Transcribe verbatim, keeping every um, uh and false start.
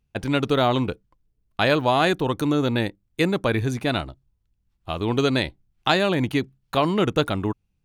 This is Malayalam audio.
ഫ്ലാറ്റിനടുത്ത് ഒരാളുണ്ട്, അയാൾ വായ തുറക്കുന്നത് തന്നെ എന്നെ പരിഹസിക്കാനാണ്, അതുകൊണ്ട് തന്നെ അയാളെ എനിക്ക് കണ്ണെടുത്താ കണ്ടൂടാ.